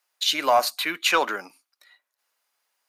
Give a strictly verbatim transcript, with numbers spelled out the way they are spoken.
She lost two children.